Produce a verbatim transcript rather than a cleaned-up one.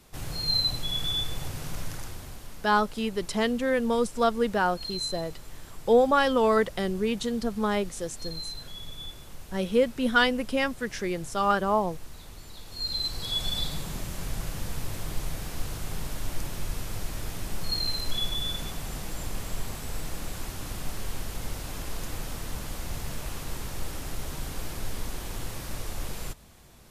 Balki, the tender and most lovely Balki, said, "O my lord and regent of my existence, I hid behind the camphor tree and saw it all.